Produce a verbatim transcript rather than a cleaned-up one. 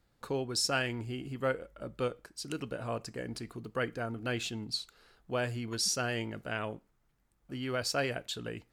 Kaur was saying, he, he wrote a book, it's a little bit hard to get into, called The Breakdown of Nations, where he was saying about the U S A actually